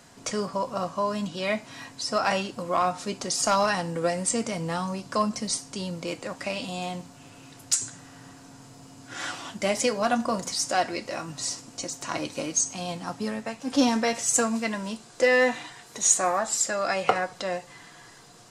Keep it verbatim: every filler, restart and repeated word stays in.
two hole, a hole in here. So I rub with the salt and rinse it, and now we're going to steam it. Okay, and that's it. What I'm going to start with, um just tie it, guys, and I'll be right back. Okay, I'm back. So I'm gonna make the the sauce. So I have the